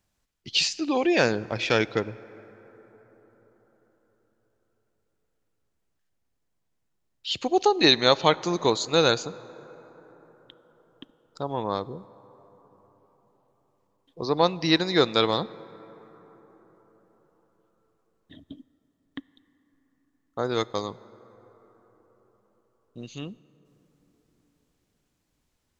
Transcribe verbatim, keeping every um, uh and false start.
İkisi de doğru yani aşağı yukarı. Hipopotam diyelim ya, farklılık olsun, ne dersin? Tamam abi. O zaman diğerini gönder bana. Hadi bakalım. Hı hı.